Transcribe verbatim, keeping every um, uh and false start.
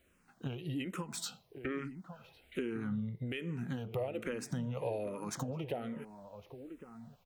øh, i indkomst. Øh, mm. indkomst. Øh, men øh, børnepasning og, og skolegang og, og skolegang